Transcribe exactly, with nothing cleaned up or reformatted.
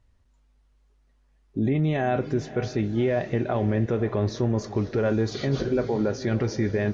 Línea Artes perseguía el aumento de consumos culturales entre la población residente.